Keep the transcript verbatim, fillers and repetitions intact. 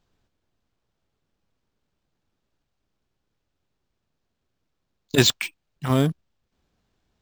Est-ce que... Ouais.